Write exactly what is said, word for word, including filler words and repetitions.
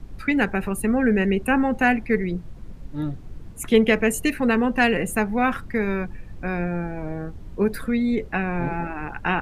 Autrui n'a pas forcément le même état mental que lui. Mmh. Ce qui est une capacité fondamentale, savoir que, heu, autrui a Mmh. a